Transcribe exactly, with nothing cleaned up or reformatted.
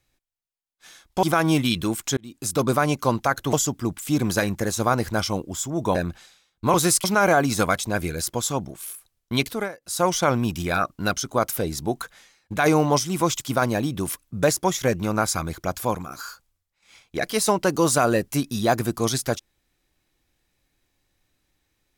Poszukiwanie leadów, czyli zdobywanie kontaktów osób lub firm zainteresowanych naszą usługą, można realizować na wiele sposobów. Niektóre social media, np. Facebook, dają możliwość poszukiwania leadów bezpośrednio na samych platformach. Jakie są tego zalety i jak wykorzystać